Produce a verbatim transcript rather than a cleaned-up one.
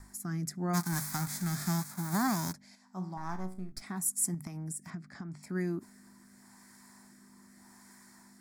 science world and the functional health world, a lot of new tests and things have come through